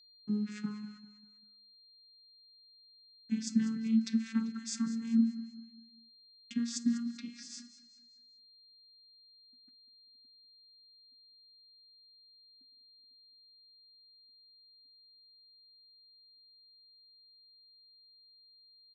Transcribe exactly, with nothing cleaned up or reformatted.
move forward. There's no need to focus on them. Just notice.